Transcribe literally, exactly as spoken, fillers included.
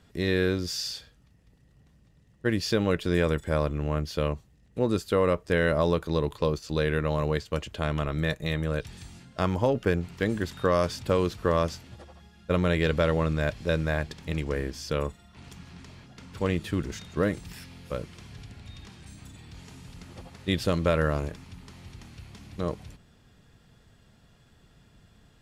is pretty similar to the other Paladin one, so we'll just throw it up there. I'll look a little close later. Don't want to waste a bunch of time on a Met amulet. I'm hoping, fingers crossed, toes crossed, that I'm going to get a better one than that, than that anyways. So twenty-two to strength, but need something better on it. Nope.